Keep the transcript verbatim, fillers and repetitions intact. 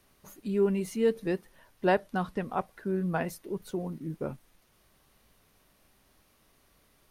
ionisiert wird, bleibt nach dem Abkühlen meist Ozon über.